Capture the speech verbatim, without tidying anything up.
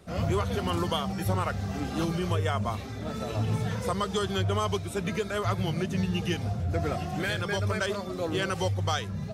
di wax ci man lu baax di sama rak yow mii ma yaa baax sa mag jooju nag damaa bëgg sa diggante ak moom na ci nit ñi génn dëgg la mais na bokk ndey yéen a bokk baay